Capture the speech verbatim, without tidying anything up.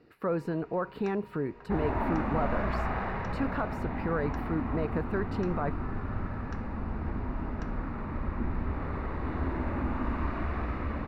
frozen or canned fruit to make fruit lovers. Two cups of pureed fruit make a thirteen by